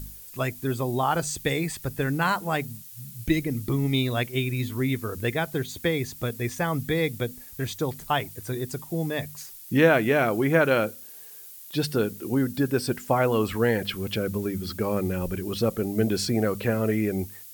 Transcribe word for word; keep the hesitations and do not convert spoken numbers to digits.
like there's a lot of space, but they're not like big and boomy like eighties reverb. They got their space, but they sound big, but they're still tight. It's a it's a cool mix. Yeah, yeah. We had a just a we did this at Philo's Ranch, which I believe is gone now, but it was up in Mendocino County, and